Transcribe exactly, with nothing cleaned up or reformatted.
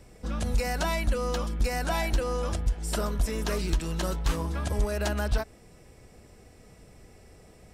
Girl, I know, girl, I know some things that you do not know. Whether I try